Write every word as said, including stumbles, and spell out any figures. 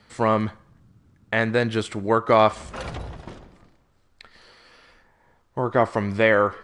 from, and then just work off, work off from there.